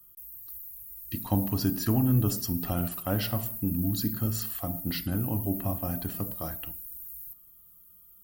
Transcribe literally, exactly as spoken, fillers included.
Die Kompositionen des zum Teil freischaffenden Musikers fanden schnell europaweite Verbreitung.